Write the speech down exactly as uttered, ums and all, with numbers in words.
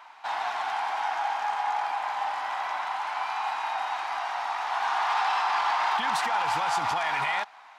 Duke's got his lesson plan in hand.